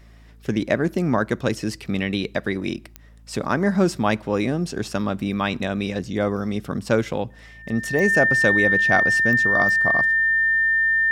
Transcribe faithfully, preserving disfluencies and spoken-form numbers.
for the Everything Marketplaces community every week. So I'm your host, Mike Williams, or some of you might know me as Yo Rumi from Social. And in today's episode, we have a chat with Spencer Roscoff.